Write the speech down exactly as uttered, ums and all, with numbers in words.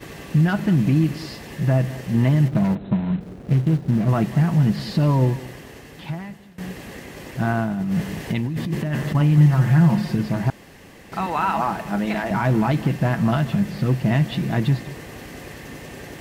nothing beats that Namfell song. It just, like, that one is so catchy. Um, and we keep that playing in our house as our house. Oh, wow. I mean, I, I like it that much. It's so catchy. I just,